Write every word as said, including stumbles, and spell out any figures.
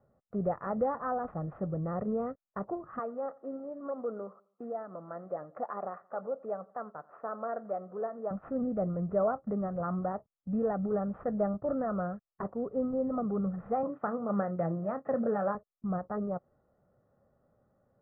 Tidak ada alasan sebenarnya, aku hanya ingin membunuh. Ia memandang ke arah kabut yang tampak samar dan bulan yang sunyi dan menjawab dengan lambat, bila bulan sedang purnama, aku ingin membunuh. Zhang Fang memandangnya terbelalak, matanya